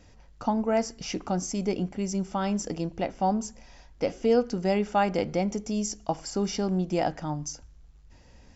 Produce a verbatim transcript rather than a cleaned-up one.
Congress should consider increasing fines against platforms that fail to verify the identities of social media accounts.